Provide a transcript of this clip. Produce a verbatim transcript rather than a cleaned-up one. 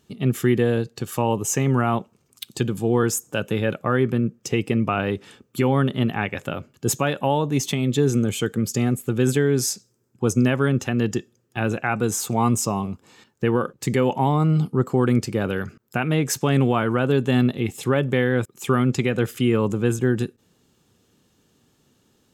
and Frida to follow the same route to Devors that they had already been taken by Bjorn and Agatha. Despite all of these changes in their circumstance, The Visitors was never intended as ABBA's swan song. They were to go on recording together. That may explain why, rather than a threadbare, thrown together feel, The Visitors